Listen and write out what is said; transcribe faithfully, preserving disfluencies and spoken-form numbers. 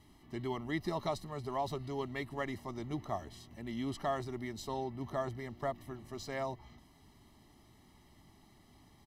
They're doing retail customers. They're also doing make ready for the new cars. Any used cars that are being sold, new cars being prepped for, for sale.